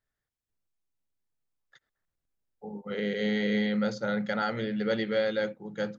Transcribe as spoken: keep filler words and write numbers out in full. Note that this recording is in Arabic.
ومثلا كان عامل اللي بالي بالك، وكانت